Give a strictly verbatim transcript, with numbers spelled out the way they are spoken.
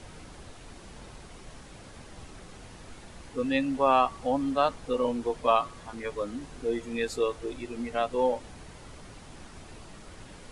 음행과 온갖 더러운 것과 탐욕은 너희 중에서 그 이름이라도